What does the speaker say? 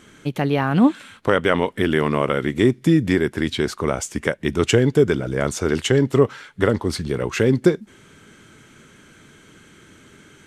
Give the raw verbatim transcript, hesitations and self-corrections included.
italiano. Poi abbiamo Eleonora Righetti, direttrice scolastica e docente dell'Alleanza del Centro, gran consigliera uscente.